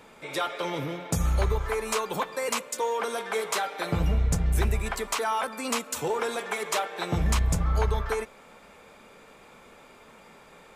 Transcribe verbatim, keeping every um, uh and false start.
जट नूं उदों तेरी उदों तेरी तोड़ लगे जट नूं जिंदगी च प्यार दी नी थोड़ लगे जट नूं उदों तेरी